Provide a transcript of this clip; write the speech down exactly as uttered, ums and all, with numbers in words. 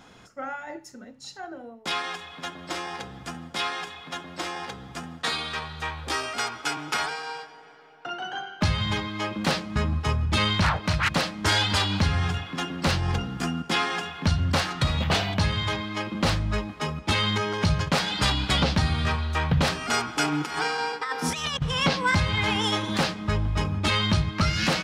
subscribe to my channel.